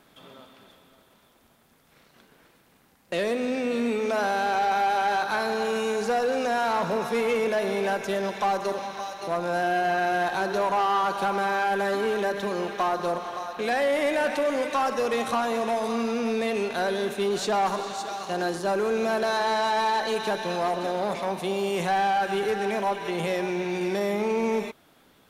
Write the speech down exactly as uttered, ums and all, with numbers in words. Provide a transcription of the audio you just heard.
إنا أنزلناه في ليلة القدر وما أدراك ما ليلة القدر ليلة القدر خير من ألف شهر تنزل الملائكة والروح فيها بإذن ربهم من